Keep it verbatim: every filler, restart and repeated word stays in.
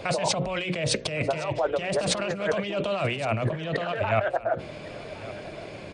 Es eso, Poli, que, que, que, no, no, que a estas horas no he comido todavía, no he comido todavía.